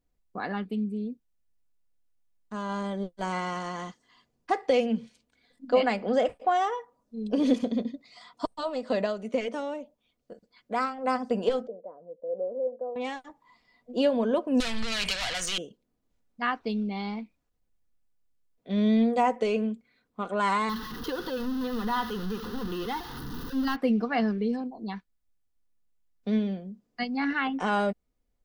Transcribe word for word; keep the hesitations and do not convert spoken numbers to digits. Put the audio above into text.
Gọi là tình gì? À, là thất tình. Câu Dễ. này cũng dễ quá. Ừ. Thôi mình khởi đầu thì thế thôi. Đang đang tình yêu tình cảm thì tớ đố thêm câu nhá. Yêu một lúc nhiều người thì gọi là gì? Đa tình nè. Ừ, đa tình. Hoặc là trữ tình, nhưng mà đa tình thì cũng hợp lý đấy. Đa tình có vẻ hợp lý hơn đấy nhỉ. Ừ. Đây nha, hai. À,